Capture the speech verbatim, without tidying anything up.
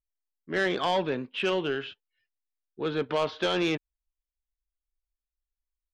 Mary Alden Childers was a Bostonian